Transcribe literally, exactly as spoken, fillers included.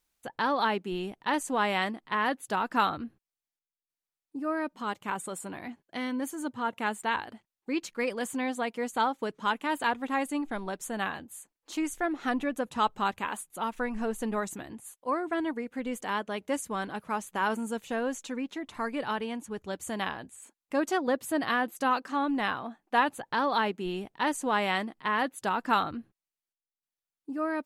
L I B S Y N ads dot com. You're a podcast listener, and this is a podcast ad. Reach great listeners like yourself with podcast advertising from Libsyn Ads. Choose from hundreds of top podcasts offering host endorsements, or run a reproduced ad like this one across thousands of shows to reach your target audience with Libsyn Ads. Go to libsyn ads dot com now. That's L I B S Y N ads dot com. You're a